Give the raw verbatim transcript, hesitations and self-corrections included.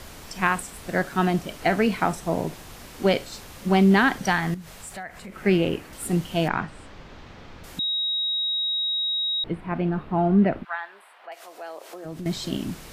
tasks that are common to every household, which, when not done, start to create some chaos. Is having a home that runs like a well-oiled machine.